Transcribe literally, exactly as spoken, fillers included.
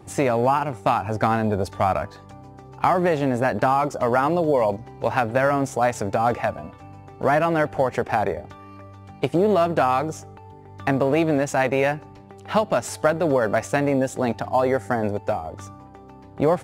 See, a lot of thought has gone into this product. Our vision is that dogs around the world will have their own slice of dog heaven, right on their porch or patio. If you love dogs and believe in this idea, help us spread the word by sending this link to all your friends with dogs. Your